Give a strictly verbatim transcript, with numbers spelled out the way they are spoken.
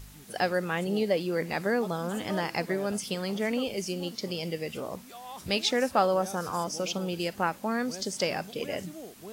of reminding you that you are never alone and that everyone's healing journey is unique to the individual. Make sure to follow us on all social media platforms to stay updated.